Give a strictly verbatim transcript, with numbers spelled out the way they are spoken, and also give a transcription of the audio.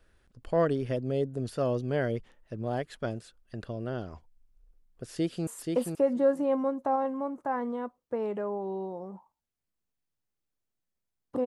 The party had made themselves merry at my expense until now. But seeking, seeking... Es que yo sí he montado en montaña, pero...